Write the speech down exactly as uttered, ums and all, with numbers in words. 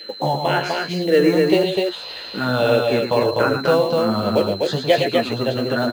o más ingredientes uh, que por lo tanto, uh, bueno, pues ya se consideran